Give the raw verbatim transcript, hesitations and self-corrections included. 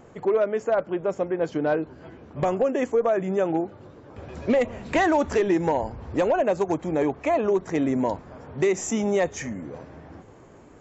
Il a mis ça à président de l'Assemblée nationale. Bangonde, il faut pas aligner. Mais quel autre élément? Quel autre élément des signatures